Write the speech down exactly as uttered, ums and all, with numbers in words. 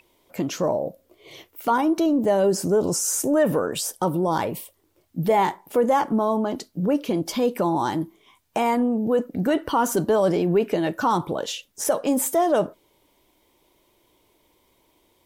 control. Finding those little slivers of life that for that moment we can take on and with good possibility we can accomplish. So instead of